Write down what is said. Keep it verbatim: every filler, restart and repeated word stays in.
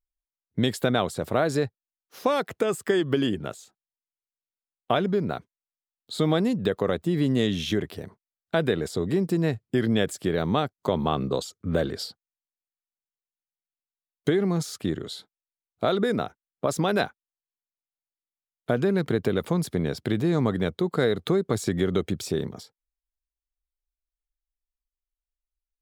Mėgstamiausia frazė – faktas kaip blynas. Albina. Sumani dekoratyvinė žiurkė. Adelės augintinė ir neatskiriama komandos dalis. Pirmas skyrius. Albina, pas mane. Adelė prie telefonspinės pridėjo magnetuką ir tuoj pasigirdo pypsėjimas.